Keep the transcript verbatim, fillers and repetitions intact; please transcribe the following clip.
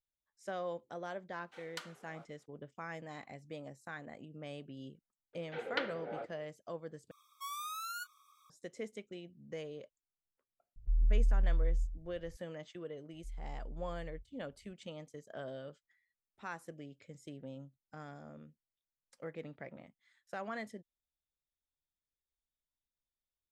So a lot of doctors and scientists will define that as being a sign that you may be infertile because over the statistically, they, based on numbers, would assume that you would at least have one or, you know, two chances of possibly conceiving um, or getting pregnant. So I wanted to